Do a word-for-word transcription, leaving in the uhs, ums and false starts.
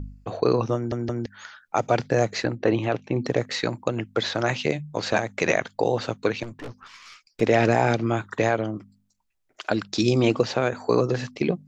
los juegos donde, donde aparte de acción tenéis harta interacción con el personaje, o sea, crear cosas, por ejemplo, crear armas, crear alquimia y cosas, juegos de ese estilo.